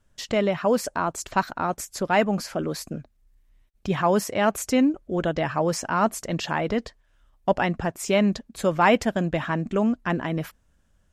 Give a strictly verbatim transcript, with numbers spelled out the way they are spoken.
Stelle Hausarzt, Facharzt zu Reibungsverlusten. Die Hausärztin oder der Hausarzt entscheidet, ob ein Patient zur weiteren Behandlung an eine